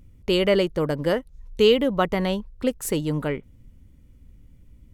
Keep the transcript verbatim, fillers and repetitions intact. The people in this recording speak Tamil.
தேடலைத் தொடங்க, தேடு பட்டனை கிளிக் செய்யுங்கள்.